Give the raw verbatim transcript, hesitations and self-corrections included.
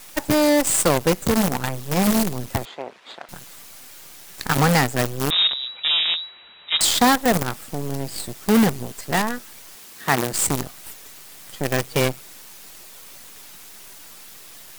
ثابت معین منتشر می شوند. اما نظریه شرح مفهوم سکون مطلق خلاصی یافت، چرا که